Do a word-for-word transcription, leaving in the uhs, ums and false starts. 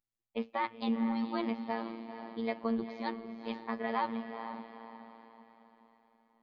Está en muy buen estado y la conducción es agradable.